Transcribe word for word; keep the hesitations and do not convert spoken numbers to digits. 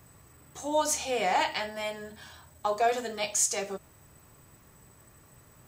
pause here and then I'll go to the next step of